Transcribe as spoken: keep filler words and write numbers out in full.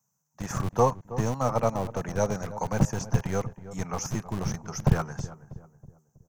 Disfrutó de una gran autoridad en el comercio exterior y en los círculos industriales.